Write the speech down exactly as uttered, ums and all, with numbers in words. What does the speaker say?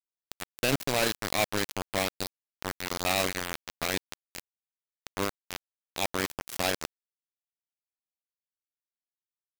centralize your operational process and allow your device to work, operate silently.